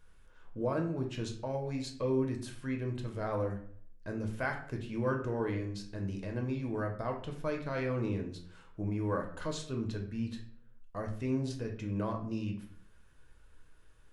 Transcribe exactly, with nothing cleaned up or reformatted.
one which has always owed its freedom to valor, and the fact that you are Dorians, and the enemy you are about to fight Ionians, whom you are accustomed to beat, are things that do not need